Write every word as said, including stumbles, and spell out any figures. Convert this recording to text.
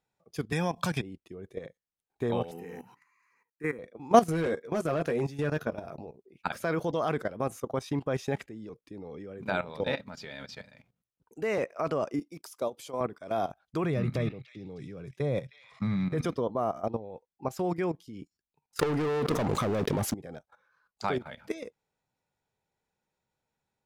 ちょっと電話かけていいって言われて、電話来て、で、まず、まずあなたエンジニアだから、もう腐るほどあるから、はい、まずそこは心配しなくていいよっていうのを言われたのと。なるほどね。間違いない間違いない。で、あとはい、いくつかオプションあるから、どれやりたいのっていうのを言われて、うん、で、ちょっとまあ、あの、まあ、創業期、創業とかも考えてますみたいな。はいはいはい。で、